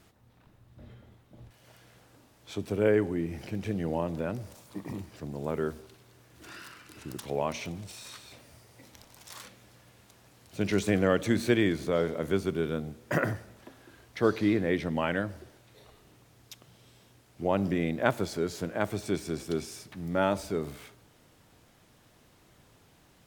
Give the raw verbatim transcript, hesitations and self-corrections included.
So today we continue on then from the letter to the Colossians. It's interesting, there are two cities I, I visited in Turkey in Asia Minor. One being Ephesus, and Ephesus is this massive